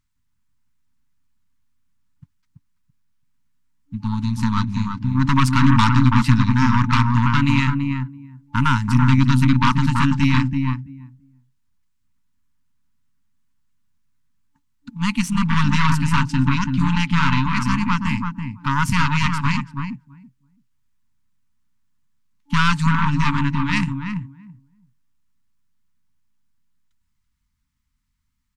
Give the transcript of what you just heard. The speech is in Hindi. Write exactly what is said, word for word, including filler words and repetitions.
दो दिन से बात की, तुम्हें तो बस खाली बातों के पीछे लगना है और काम तो होता नहीं है, है ना। जिंदगी तो सिर्फ बातों से चलती है। मैं किसने बोल दिया उसके साथ चल रही है, क्यों लेके आ रहे हो ये सारी बातें, कहाँ से आ गई एक्स भाई? क्या झूठ बोल दिया मैंने तुम्हें?